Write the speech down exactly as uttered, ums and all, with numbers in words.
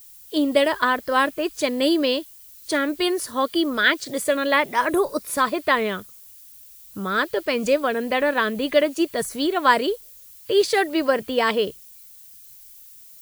ईंदड़ आर्तवार ते चेन्नई में चैंपियंस हॉकी मैच ॾिसण लाइ ॾाढो उत्साहितु आहियां। मां त पंहिंजे वणंदड़ रांदीगर जी तस्वीर वारी टी-शर्ट बि वरिती आहे।